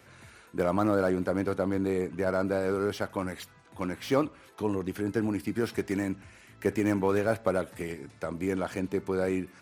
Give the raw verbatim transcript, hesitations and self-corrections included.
de la mano del Ayuntamiento también de, de Aranda de Duero, esa conex, conexión con los diferentes municipios que tienen, que tienen bodegas para que también la gente pueda ir